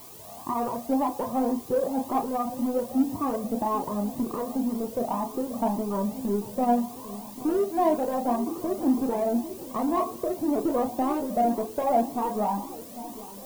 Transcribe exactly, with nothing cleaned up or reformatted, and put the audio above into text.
Um, I feel like the Holy Spirit has got me asking you a few times about um, some unforgiveness that I've been holding on to. So please know that as I'm speaking today, I'm not speaking as an authority, but as a fellow traveller.